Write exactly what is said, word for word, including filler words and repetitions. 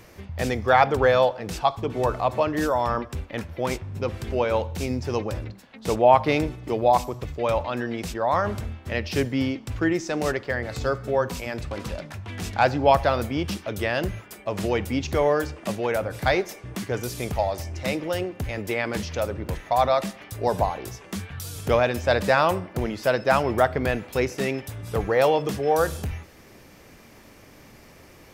And then grab the rail and tuck the board up under your arm and point the foil into the wind. So walking, you'll walk with the foil underneath your arm, and it should be pretty similar to carrying a surfboard and twin tip. As you walk down the beach, again, avoid beachgoers, avoid other kites, because this can cause tangling and damage to other people's products or bodies. Go ahead and set it down, and when you set it down, we recommend placing the rail of the board